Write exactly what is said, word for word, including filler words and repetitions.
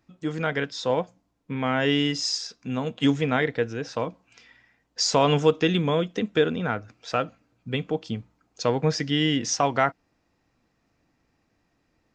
e o vinagrete só, mas não, e o vinagre, quer dizer, só. Só não vou ter limão e tempero nem nada, sabe? Bem pouquinho. Só vou conseguir salgar.